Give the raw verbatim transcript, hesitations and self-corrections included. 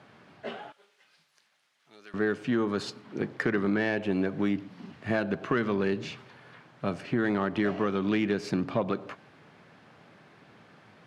Well, there are very few of us that could have imagined that we had the privilege of hearing our dear brother lead us in public